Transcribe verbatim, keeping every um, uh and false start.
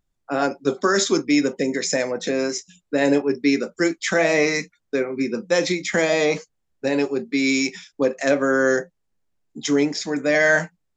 Uh, the first would be the finger sandwiches. Then it would be the fruit tray. Then it would be the veggie tray. Then it would be whatever drinks were there.